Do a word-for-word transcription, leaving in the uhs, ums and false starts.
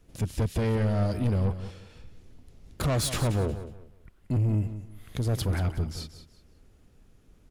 that, that they, uh, you know, cause trouble. Mm-hmm. Because that's what happens.